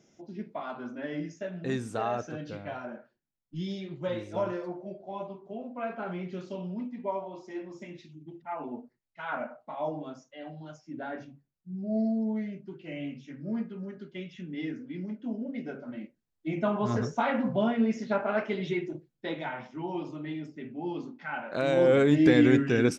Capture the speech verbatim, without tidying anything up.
conto de fadas, né? Isso é muito Exato, interessante, cara. cara. E, velho, olha, eu concordo completamente, eu sou muito igual a você no sentido do calor. Cara, Palmas é uma cidade muito quente, muito, muito quente mesmo, e muito úmida também. Então, você uhum. sai do banho e você já tá daquele jeito pegajoso, meio ceboso, cara. É, eu entendo, eu entendo.